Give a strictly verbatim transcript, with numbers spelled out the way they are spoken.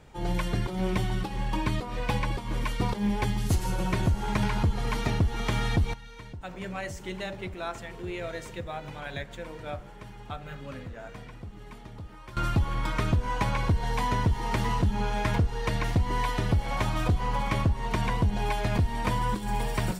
अभी हमारे skill lab की क्लास एंड हुई है और इसके बाद हमारा लेक्चर होगा। अब मैं बोलने जा रहा हूँ।